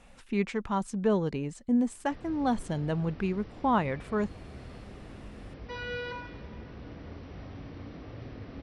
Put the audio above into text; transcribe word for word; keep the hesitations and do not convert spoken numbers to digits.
future possibilities in the second lesson than would be required for a